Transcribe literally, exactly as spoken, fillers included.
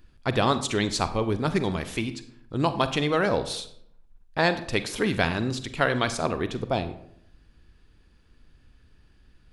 I dance during supper with nothing on my feet and not much anywhere else. And it takes three vans to carry my salary to the bank.